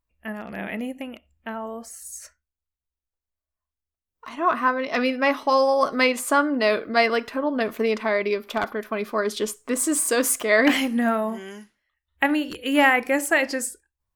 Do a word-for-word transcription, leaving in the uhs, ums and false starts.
I don't know. Anything else? I don't have any. I mean, my whole, my sum note, my like total note for the entirety of chapter twenty-four is just, this is so scary. I know. Mm-hmm. I mean, yeah, I guess I just,